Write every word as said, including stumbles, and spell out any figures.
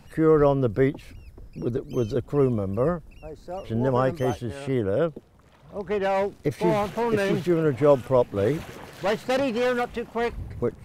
Cured on the beach with with a crew member, which in my case is Sheila. Okay, now, if, she, if she's doing her job properly. Right, steady dear, not too quick. Which